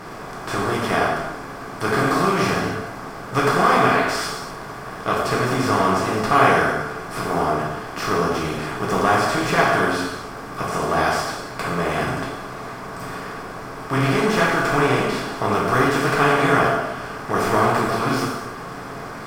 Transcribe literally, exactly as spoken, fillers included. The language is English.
To recap, the conclusion, the climax of Timothy Zahn's entire Thrawn trilogy, with the last two chapters of The Last Command. We begin chapter twenty-eight on the Bridge of the Chimera, where Thrawn concludes